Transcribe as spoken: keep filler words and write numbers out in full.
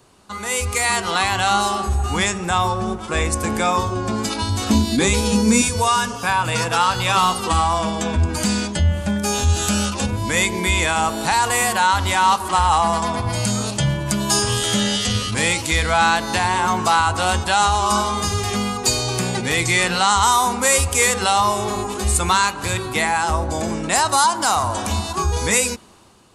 Make Atlanta with no place to go. Make me one pallet on your floor. Make me a pallet on your floor. Make it right down by the door. Make it long, make it low, so my good gal won't never know. Make